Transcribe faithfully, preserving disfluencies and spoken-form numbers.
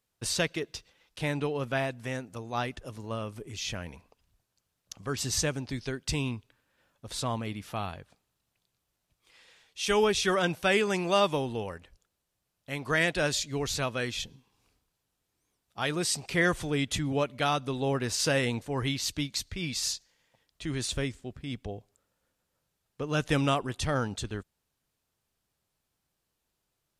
The second candle of Advent, the light of love is shining. Verses seven through thirteen of Psalm eighty-five. Show us your unfailing love, O Lord, and grant us your salvation. I listen carefully to what God the Lord is saying, for he speaks peace to his faithful people, but let them not return to their